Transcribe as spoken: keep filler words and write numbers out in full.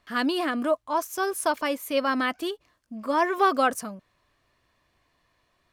हामी हाम्रो असल सफाइ सेवामाथि गर्व गर्छौँ।